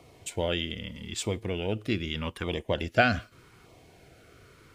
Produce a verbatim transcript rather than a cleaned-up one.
i suoi, i suoi prodotti di notevole qualità.